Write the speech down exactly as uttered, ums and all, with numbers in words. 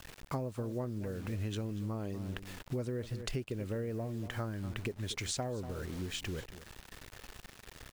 Oliver wondered in his own mind whether it had taken a very long time to get Mister Sowerberry used to it.